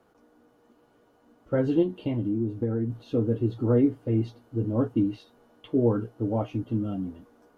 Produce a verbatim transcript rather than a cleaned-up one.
President Kennedy was buried so that his grave faced the northeast, toward the Washington Monument.